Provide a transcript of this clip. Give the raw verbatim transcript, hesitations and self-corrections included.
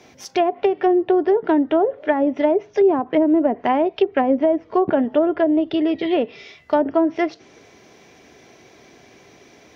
Step taken to the control price rise. तो यहाँ पे हमें बताया कि प्राइस राइज को कंट्रोल करने के लिए जो है कौन कौन से